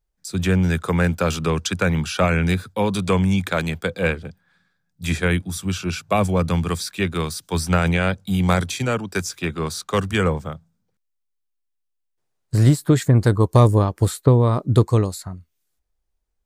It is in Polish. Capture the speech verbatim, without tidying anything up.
Codzienny komentarz do czytań mszalnych od dominikanie kropka p l. Dzisiaj usłyszysz Pawła Dąbrowskiego z Poznania i Marcina Ruteckiego z Korbielowa. Z listu świętego Pawła Apostoła do Kolosan.